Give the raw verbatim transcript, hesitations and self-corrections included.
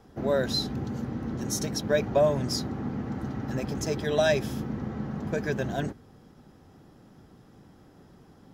worse than sticks break bones, and they can take your life quicker than un